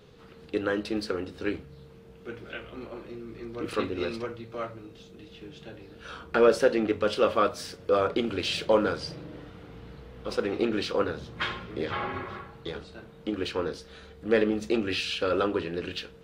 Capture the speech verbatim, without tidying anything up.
In nineteen seventy-three. But um, in, in, what from in what department did you study? I was studying the Bachelor of Arts uh, English Honours. I was studying English Honours. English yeah. Honours? Yeah. English Honours. It merely means English uh, language and literature.